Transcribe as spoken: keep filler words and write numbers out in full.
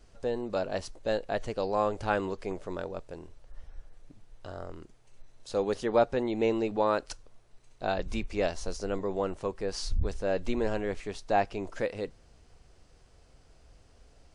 but I spent I take a long time looking for my weapon. Um, so with your weapon, you mainly want uh, D P S as the number one focus. With a Demon Hunter, if you're stacking crit hit